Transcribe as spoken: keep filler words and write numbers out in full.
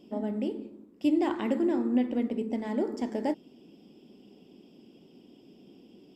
అవ్వండి. కింద అడుగున ఉన్నటువంటి విత్తనాలు చక్కగా